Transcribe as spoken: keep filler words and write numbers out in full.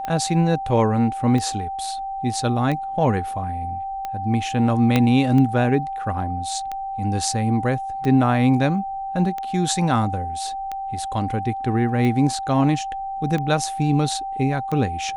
as in a torrent from his lips, is alike horrifying, admission of many and varied crimes, in the same breath denying them and accusing others, his contradictory ravings garnished with a blasphemous ejaculation.